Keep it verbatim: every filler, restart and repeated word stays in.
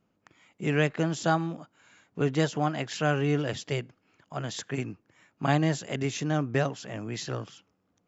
It reckons some will just want extra real estate on a screen minus additional bells and whistles